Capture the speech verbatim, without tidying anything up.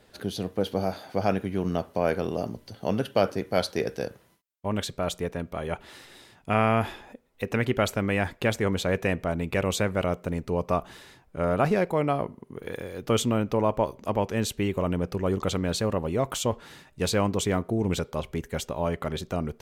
Kyllä se rupesi vähän, vähän niin kuin junnaa paikallaan, mutta onneksi päästiin, päästiin eteen. Onneksi päästiin eteenpäin, ja äh, että mekin päästään meidän kästihommissa eteenpäin, niin kerron sen verran, että niin tuota, äh, lähiaikoina, toisin sanoen tuolla about, about ensi viikolla, niin me tullaan julkaisemaan meidän seuraava jakso, ja se on tosiaan kuulumiset taas pitkästä aikaa, eli sitä on nyt